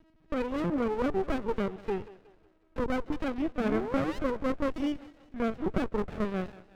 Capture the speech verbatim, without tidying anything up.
पर्याय नव्वद आहेत आमचे. कदाचित आम्ही पारंपरिक स्वरूपासाठी नाही पात्र ठरणार.